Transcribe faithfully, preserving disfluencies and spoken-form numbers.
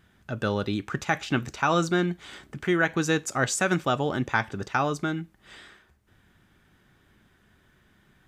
ability, Protection of the Talisman. The prerequisites are seventh level and Pact of the Talisman.